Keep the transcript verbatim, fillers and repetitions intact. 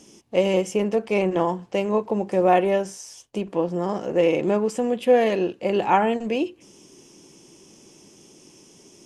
Eh, siento que no, tengo como que varios tipos, ¿no? De, me gusta mucho el, el R and B.